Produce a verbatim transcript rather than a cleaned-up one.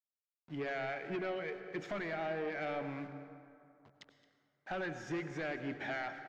Yeah, you know, it, it's funny, I um, had a zigzaggy path